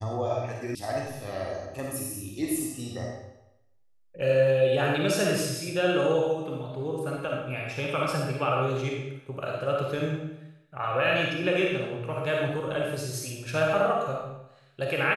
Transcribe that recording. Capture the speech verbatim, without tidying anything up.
هو مش عارف آه، كام سي سي، ايه السي سي ده؟ آه، يعني مثلا السي سي ده اللي هو قوة الموتور، فانت يعني مش هينفع مثلا تجيب عربية جيب تبقى ثلاثة طن، عربية يعني تقيلة جدا وتروح جايب موتور ألف سي سي مش هيحركها. لكن